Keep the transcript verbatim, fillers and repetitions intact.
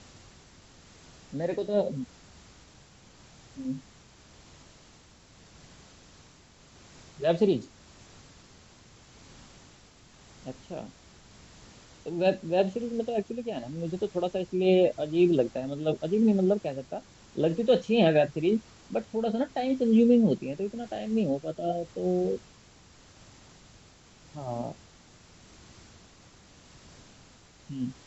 मेरे को तो वेब सीरीज। अच्छा, तो वेब वेब सीरीज में तो एक्चुअली क्या है ना, मुझे तो थोड़ा सा इसलिए अजीब लगता है, मतलब अजीब नहीं, मतलब कह सकता, लगती तो अच्छी है वेब सीरीज, बट थोड़ा सा ना टाइम कंज्यूमिंग होती है, तो इतना टाइम नहीं हो पाता तो। हाँ। हम्म।